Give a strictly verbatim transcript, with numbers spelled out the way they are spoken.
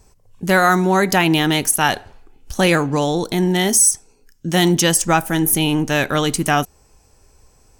there are more dynamics that play a role in this than just referencing the early two thousands.